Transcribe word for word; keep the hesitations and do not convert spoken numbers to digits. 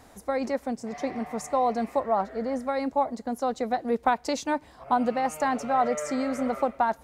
It's very different to the treatment for scald and foot rot. It is very important to consult your veterinary practitioner on the best antibiotics to use in the foot bath.